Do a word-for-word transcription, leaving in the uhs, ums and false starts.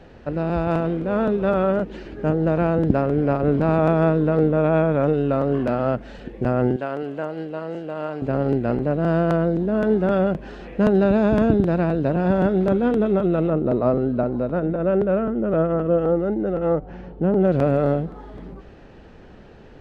La la la la la la la la la la la la la la la la la la la la la la la la la la la